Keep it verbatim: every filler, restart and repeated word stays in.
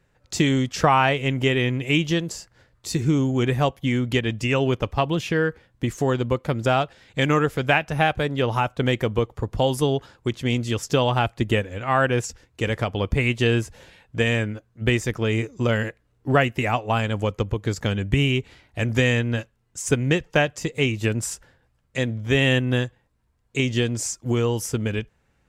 to try and get an agent to, who would help you get a deal with the publisher before the book comes out. In order for that to happen, you'll have to make a book proposal, which means you'll still have to get an artist, get a couple of pages, then basically learn write the outline of what the book is going to be, and then submit that to agents, and then agents will submit it